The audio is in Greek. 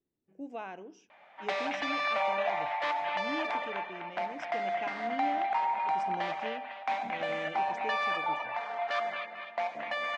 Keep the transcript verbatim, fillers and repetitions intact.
βάρους, οι οποίες είναι απαράδεκτες, μη επικαιροποιημένες και με καμία επιστημονική ε, υποστήριξη από πίσω.